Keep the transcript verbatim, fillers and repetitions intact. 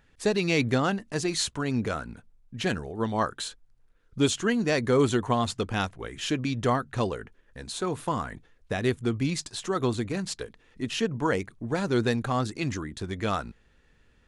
Setting a gun as a spring gun. General remarks. The string that goes across the pathway should be dark-colored and so fine that if the beast struggles against it, it should break rather than cause injury to the gun.